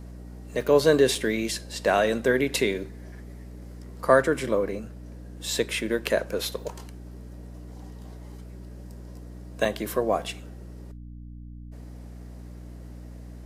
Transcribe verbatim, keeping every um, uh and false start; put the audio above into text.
Nichols Industries Stallion thirty-two, cartridge loading, six shooter cat pistol. Thank you for watching.